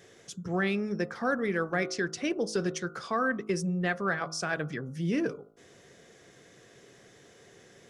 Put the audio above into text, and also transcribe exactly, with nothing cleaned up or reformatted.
Bring the card reader right to your table so that your card is never outside of your view.